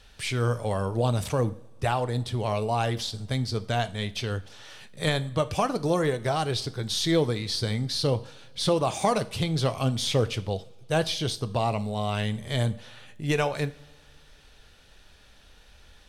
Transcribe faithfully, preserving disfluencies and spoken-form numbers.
sure, or want to throw doubt into our lives and things of that nature. And but part of the glory of God is to conceal these things. So so the heart of kings are unsearchable. That's just the bottom line. And you know, and